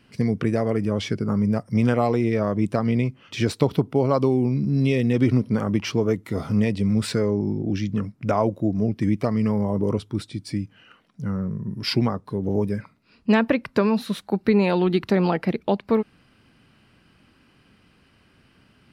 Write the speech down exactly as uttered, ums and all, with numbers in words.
k nemu pridávali ďalšie teda minerály a vitamíny. Čiže z tohto pohľadu nie je nevyhnutné, aby človek hneď musel užiť dávku multivitamínov alebo rozpustiť si šumák vo vode. Napriek tomu sú skupiny ľudí, ktorým lekári odporúčajú